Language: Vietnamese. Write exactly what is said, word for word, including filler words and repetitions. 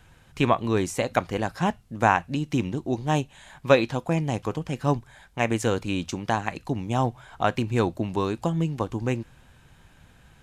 thì mọi người sẽ cảm thấy là khát và đi tìm nước uống ngay. Vậy thói quen này có tốt hay không? Ngay bây giờ thì chúng ta hãy cùng nhau uh, tìm hiểu cùng với Quang Minh và Thu Minh.